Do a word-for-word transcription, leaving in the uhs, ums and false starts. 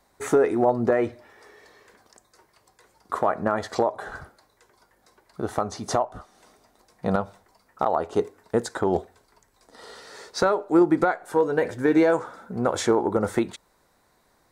thirty-one day, quite nice clock with a fancy top. You know, I like it, it's cool. So we'll be back for the next video. I'm not sure what we're going to feature.